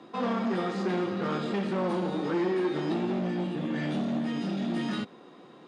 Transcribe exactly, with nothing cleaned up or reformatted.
Love yourself, 'cause she's always